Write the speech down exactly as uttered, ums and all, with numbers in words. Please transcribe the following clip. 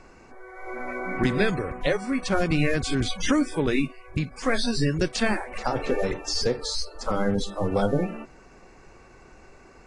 Remember, every time he answers truthfully, he presses in the tack. Calculate six times eleven.